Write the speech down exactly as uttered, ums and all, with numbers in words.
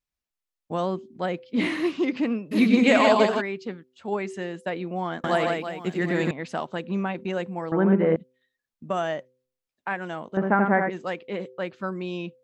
well, like you can you can get all the creative choices that you want, like, like if you're doing it yourself. Like you might be like more limited, but I don't know. The soundtrack is like it like for me